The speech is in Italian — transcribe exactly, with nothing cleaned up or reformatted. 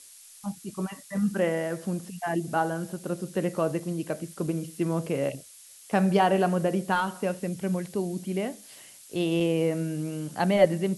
Ma sì, come sempre funziona il balance tra tutte le cose, quindi capisco benissimo che cambiare la modalità sia sempre molto utile. E mm, a me, ad esempio,